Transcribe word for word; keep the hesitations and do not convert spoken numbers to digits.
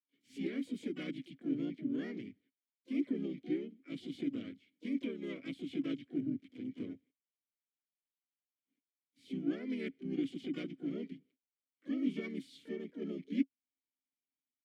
Se é a sociedade que corrompe o homem, quem corrompeu a sociedade? Quem tornou a sociedade corrupta, então? Se o homem é puro e a sociedade corrompe, como os homens foram corrompidos?